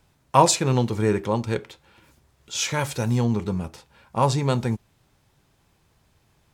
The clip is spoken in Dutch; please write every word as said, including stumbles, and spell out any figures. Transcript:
Als je een ontevreden klant hebt, schuif dat niet onder de mat. Als iemand een